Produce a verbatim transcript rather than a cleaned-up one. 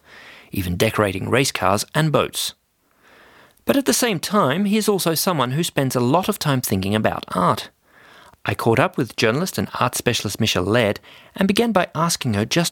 even decorating race cars and boats. But at the same time, he is also someone who spends a lot of time thinking about art. I caught up with journalist and art specialist Michelle Laird and began by asking her just